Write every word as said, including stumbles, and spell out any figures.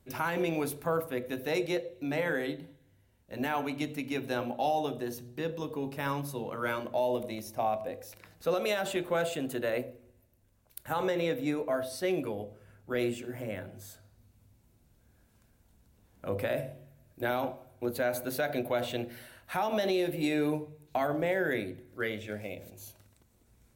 Timing was perfect that they get married, and now we get to give them all of this biblical counsel around all of these topics. So let me ask you a question today. How many of you are single? Raise your hands. Okay. Now, let's ask the second question. How many of you are married? Raise your hands.